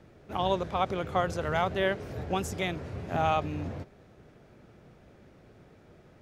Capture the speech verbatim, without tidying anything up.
All of the popular cards that are out there, once again, um,